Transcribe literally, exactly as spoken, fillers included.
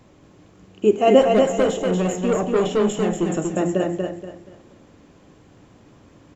It added that search and rescue operations have been suspended.